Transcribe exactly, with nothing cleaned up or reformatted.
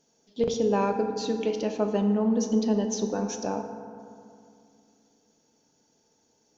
rechtliche Lage bezüglich der Verwendung des Internetzugangs dar.